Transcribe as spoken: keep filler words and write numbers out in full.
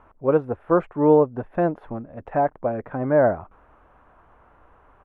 What is the first rule of defense when attacked by a chimera?